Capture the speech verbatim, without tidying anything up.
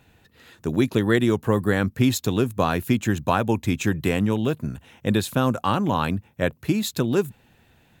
The weekly radio program Peace to Live By features Bible teacher Daniel Litton and is found online at peace to live by.